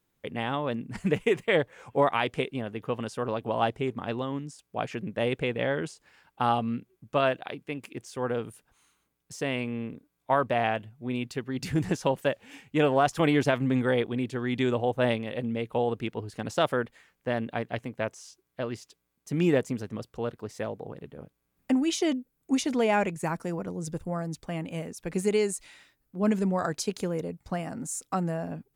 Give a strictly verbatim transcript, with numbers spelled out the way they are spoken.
right now, and they they're or I pay, you know, the equivalent is sort of like, well, I paid my loans, why shouldn't they pay theirs? Um, but I think it's sort of saying, are bad, we need to redo this whole thing. You know, the last twenty years haven't been great. We need to redo the whole thing and make whole the people who's kind of suffered. Then I, I think that's, at least to me, that seems like the most politically saleable way to do it. And we should we should lay out exactly what Elizabeth Warren's plan is, because it is one of the more articulated plans on the